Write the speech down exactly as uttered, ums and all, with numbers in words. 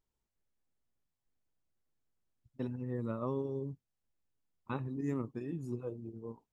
العيلة أهو، أهلي ما فيش زيه.